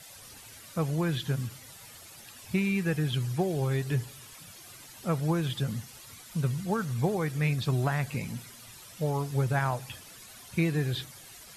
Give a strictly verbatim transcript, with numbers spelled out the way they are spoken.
of wisdom. He that is void of wisdom. The word void means lacking or without. He that is